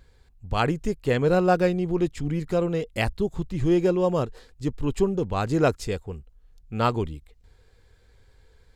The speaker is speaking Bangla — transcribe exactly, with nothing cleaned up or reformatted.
বাড়িতে ক্যামেরা লাগাইনি বলে চুরির কারণে এত ক্ষতি হয়ে গেল আমার যে প্রচণ্ড বাজে লাগছে এখন। নাগরিক